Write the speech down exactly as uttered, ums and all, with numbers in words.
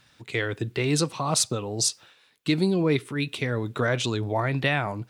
care, the days of hospitals giving away free care would gradually wind down